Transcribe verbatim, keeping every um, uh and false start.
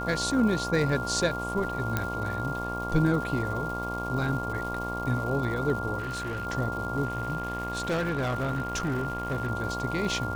As soon as they had set foot in that land, Pinocchio, Lampwick, and all the other boys who had traveled with them started out on a tour of investigation.